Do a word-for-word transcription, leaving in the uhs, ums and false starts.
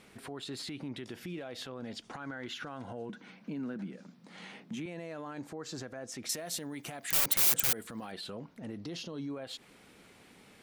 Forces seeking to defeat ISIL in its primary stronghold in Libya. G N A-aligned forces have had success in recapturing territory from ISIL, and additional U S